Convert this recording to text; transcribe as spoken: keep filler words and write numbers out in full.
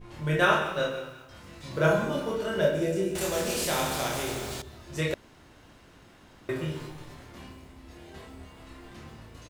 मिनात ब्रह्मपुत्र नदीअ जी हिकु वॾी शाख आहे जेका